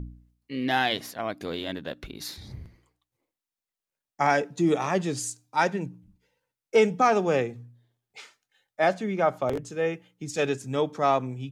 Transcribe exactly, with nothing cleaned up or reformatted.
Nice. I like the way you ended that piece. I, dude, I just, I've been, and by the way, after he got fired today, he said it's no problem. He